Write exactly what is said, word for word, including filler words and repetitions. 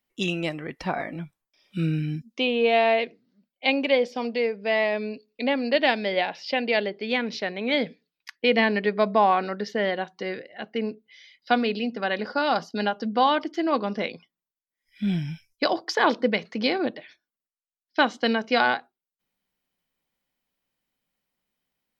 ingen return. Mm. Det är en grej som du eh, nämnde där, Mia, kände jag lite igenkänning i. Det är det här när du var barn och du säger att, du, att din familj inte var religiös, men att du bad till någonting. Mm. Jag har också alltid bett till Gud. Fastän att jag